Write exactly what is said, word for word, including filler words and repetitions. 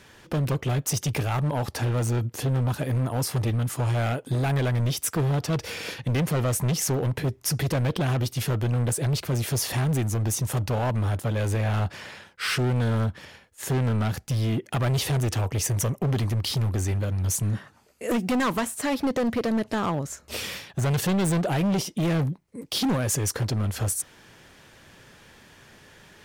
Beim Doc Leipzig, die graben auch teilweise FilmemacherInnen aus, von denen man vorher lange, lange nichts gehört hat. In dem Fall war es nicht so. Und P- zu Peter Mettler habe ich die Verbindung, dass er mich quasi fürs Fernsehen so ein bisschen verdorben hat, weil er sehr schöne Filme macht, die aber nicht fernsehtauglich sind, sondern unbedingt im Kino gesehen werden müssen. Genau, was zeichnet denn Peter Mettler aus? Seine Filme sind eigentlich eher Kino-Essays, könnte man fast sagen.